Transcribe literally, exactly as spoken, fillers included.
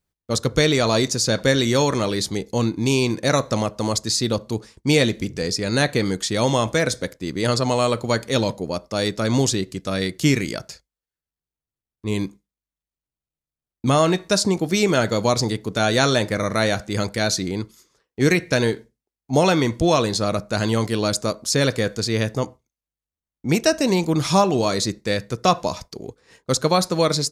koska peliala itsessään ja pelijournalismi on niin erottamattomasti sidottu mielipiteisiä, näkemyksiä, omaan perspektiiviin, ihan samalla lailla kuin vaikka elokuvat tai, tai musiikki tai kirjat. Niin mä oon nyt tässä niinku viime aikoina varsinkin, kun tää jälleen kerran räjähti ihan käsiin, yrittänyt molemmin puolin saada tähän jonkinlaista selkeyttä siihen, että no mitä te niin kuin haluaisitte, että tapahtuu? Koska vastavuoroisesti